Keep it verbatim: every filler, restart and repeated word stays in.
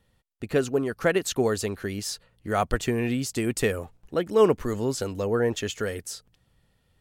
Because when your credit scores increase, your opportunities do too, like loan approvals and lower interest rates.